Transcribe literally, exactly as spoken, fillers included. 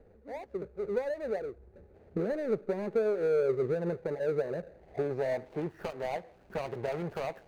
Awesome. Right, everybody. Lenny DeFranco is a gentleman from Arizona. He's a huge truck guy, drives a dozen trucks.